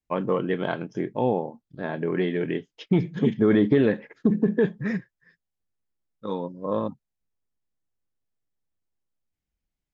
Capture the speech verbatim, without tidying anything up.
พอโดดเรียนมาอ่านหนังสือโอ้อ่าดูดีดูดีดูดีขึ้นเลยโอ้